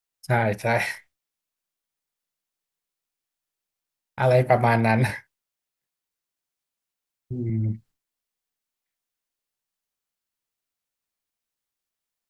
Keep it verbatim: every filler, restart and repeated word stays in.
ใช่ใช่อะไรประมาณนั้นอืม